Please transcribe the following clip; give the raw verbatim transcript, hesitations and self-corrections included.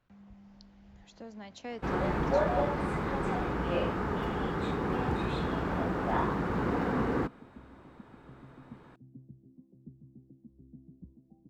Что означает ехать?